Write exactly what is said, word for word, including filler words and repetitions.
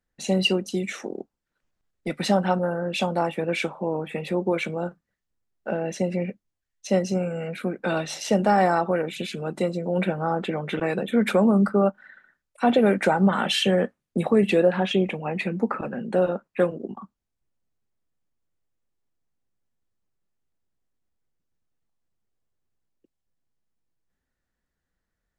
先修基础，也不像他们上大学的时候选修过什么，呃，线性线性数呃，现代啊，或者是什么电信工程啊这种之类的，就是纯文科，它这个转码是你会觉得它是一种完全不可能的任务吗？